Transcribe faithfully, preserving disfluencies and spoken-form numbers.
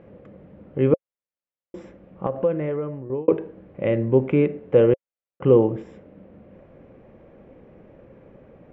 River Close, Upper Neram Road and Bukit Teresa Close.